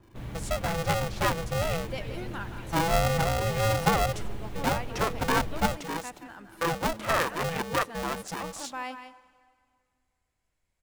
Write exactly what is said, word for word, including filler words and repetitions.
Der Ölmarkt am Freitag ist auch dabei.